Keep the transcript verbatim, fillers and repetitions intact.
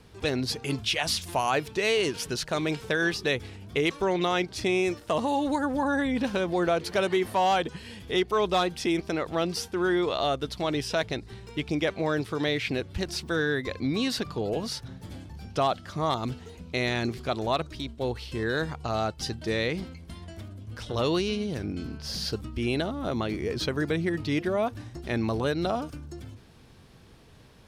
Opens in just five days this coming Thursday, April nineteenth. Oh, we're worried. We're not, it's going to be fine. April nineteenth, and it runs through uh, the twenty-second. You can get more information at pittsburgh musicals dot com. And we've got a lot of people here uh, today. Chloe and Sabina. Am I, is everybody here? Deidre and Melinda.